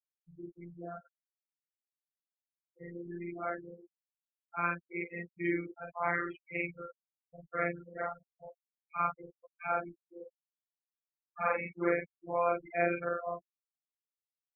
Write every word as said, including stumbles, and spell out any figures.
and get into an Irish chamber and friends around the topic of Patty Swift. Patty Swift was the editor of